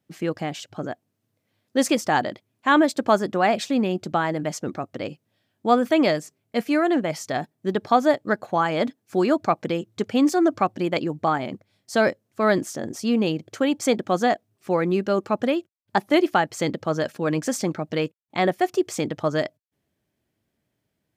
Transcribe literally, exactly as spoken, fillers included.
for your cash deposit. Let's get started. How much deposit do I actually need to buy an investment property? Well, the thing is, if you're an investor, the deposit required for your property depends on the property that you're buying. So, for instance, you need twenty percent deposit for a new build property, a thirty-five percent deposit for an existing property, and a fifty percent deposit